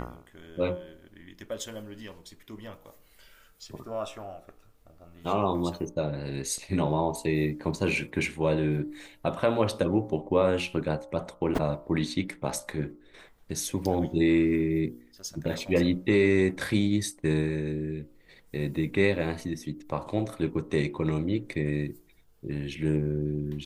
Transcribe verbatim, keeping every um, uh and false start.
Donc, euh, ouais. il n'était pas le seul à me le dire, donc c'est plutôt bien, quoi. C'est plutôt rassurant, en fait. Non, non, moi, c'est ça. euh, C'est normal. C'est comme ça je- que je vois le. Après, moi, je t'avoue pourquoi je regarde pas trop la politique parce que c'est Ah souvent oui, des ça c'est intéressant, ça. d'actualités tristes, euh, et des guerres et ainsi de suite. Par contre, le côté économique, euh, euh, je le,